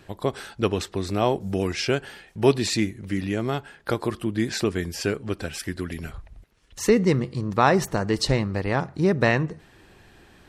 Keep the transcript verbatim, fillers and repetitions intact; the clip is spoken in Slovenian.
da bo spoznal boljše bodisi Viljama, kakor tudi Slovence v Trskih dolinah. sedemindvajsetega decembra je bend